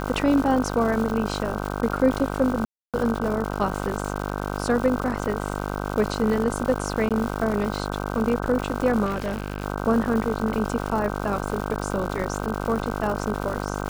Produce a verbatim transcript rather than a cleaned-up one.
The train bands were a militia recruited from the middle and lower classes, serving gratis, which in Elizabeth's reign furnished, on the approach of the Armada, one hundred eighty-five thousand foot soldiers and forty thousand horse.